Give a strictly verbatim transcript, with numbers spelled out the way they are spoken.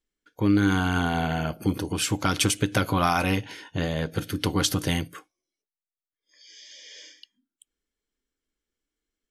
con uh, appunto col suo calcio spettacolare eh, per tutto questo tempo.